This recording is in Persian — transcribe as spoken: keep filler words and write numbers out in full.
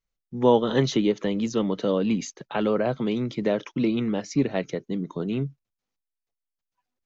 واقعاً شگفت‌انگیز و متعالی است علیرغم اینکه در طول این مسیر حرکت نمی‌کنیم.